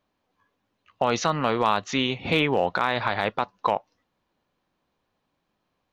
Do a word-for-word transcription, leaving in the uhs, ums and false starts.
外甥女話知希和街係喺北角